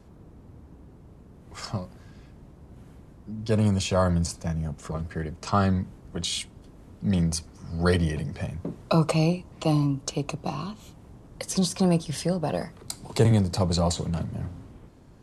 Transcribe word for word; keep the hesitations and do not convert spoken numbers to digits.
Well, getting in the shower means standing up for a long period of time, which means radiating pain. Okay, then take a bath. It's just gonna make you feel better. Well, getting in the tub is also a nightmare.